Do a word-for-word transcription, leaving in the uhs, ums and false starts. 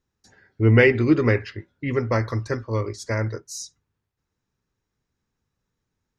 remained rudimentary even by contemporary standards.